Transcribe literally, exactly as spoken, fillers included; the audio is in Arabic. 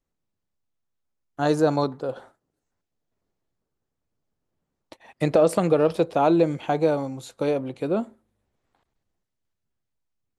عايزة مدة. انت اصلا جربت تتعلم حاجة موسيقية قبل كده؟